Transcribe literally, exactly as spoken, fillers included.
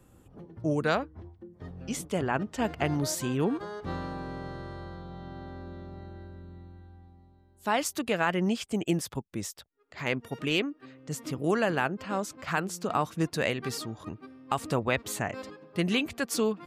Oder ist der Landtag ein Museum? Falls du gerade nicht in Innsbruck bist, kein Problem, das Tiroler Landhaus kannst du auch virtuell besuchen, auf der Website. Den Link dazu